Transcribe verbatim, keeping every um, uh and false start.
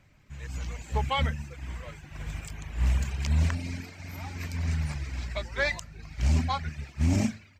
Копами. Копами.